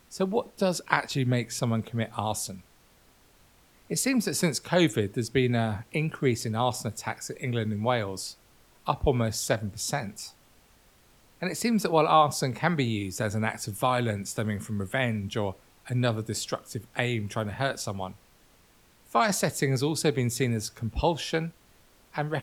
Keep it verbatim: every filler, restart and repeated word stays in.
So what does actually make someone commit arson? It seems that since COVID, there's been an increase in arson attacks in England and Wales, up almost seven percent. And it seems that while arson can be used as an act of violence stemming from revenge or another destructive aim trying to hurt someone, fire setting has also been seen as compulsion and